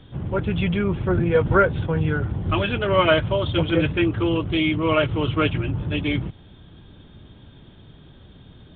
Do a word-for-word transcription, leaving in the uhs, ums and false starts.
What did you do for the uh, Brits when you're... I was in the Royal Air Force. I was okay. in a thing called the Royal Air Force Regiment. They do